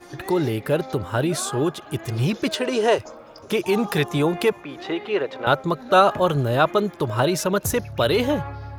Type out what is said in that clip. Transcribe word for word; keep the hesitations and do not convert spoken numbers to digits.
को लेकर तुम्हारी सोच इतनी पिछड़ी है कि इन कृतियों के पीछे की रचनात्मकता और नयापन तुम्हारी समझ से परे है।